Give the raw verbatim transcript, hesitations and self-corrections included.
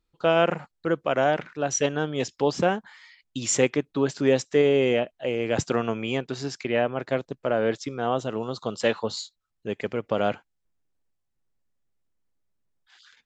tocar preparar la cena a mi esposa y sé que tú estudiaste eh, gastronomía, entonces quería marcarte para ver si me dabas algunos consejos de qué preparar.